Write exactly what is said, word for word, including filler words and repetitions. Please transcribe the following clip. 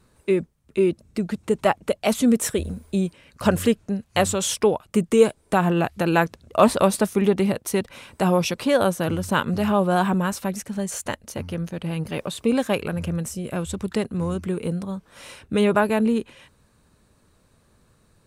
øh, øh, det, der, der asymmetrien i konflikten er så stor. Det er det, der har der lagt, også os, der følger det her tæt, der har jo chokeret os alle sammen. Det har jo været, at Hamas faktisk har været i stand til at gennemføre det her angreb. Og spillereglerne, kan man sige, er jo så på den måde blevet ændret. Men jeg vil bare gerne lige